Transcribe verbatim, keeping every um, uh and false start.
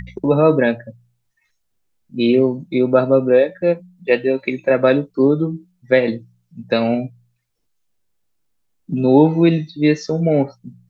O Barba Branca. E o, e o Barba Branca já deu aquele trabalho todo velho. Então, novo ele devia ser um monstro.